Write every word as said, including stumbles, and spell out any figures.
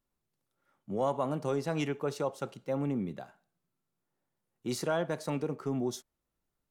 모압 왕은 더 이상 잃을 것이 없었기 때문입니다. 이스라엘 백성들은 그 모습